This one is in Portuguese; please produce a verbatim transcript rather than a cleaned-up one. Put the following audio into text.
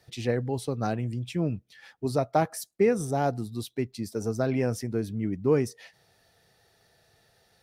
Jair Bolsonaro em vinte e um. Os ataques pesados dos petistas às alianças em dois mil e dois